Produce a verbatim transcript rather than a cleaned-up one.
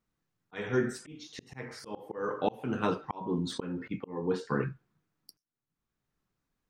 I heard speech-to-text software often has problems when people are whispering.